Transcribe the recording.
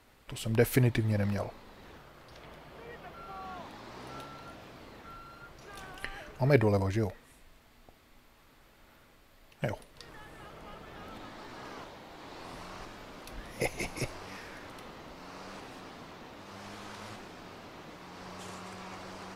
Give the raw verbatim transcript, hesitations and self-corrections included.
To jsem definitivně neměl. Máme doleva, že jo? Jo.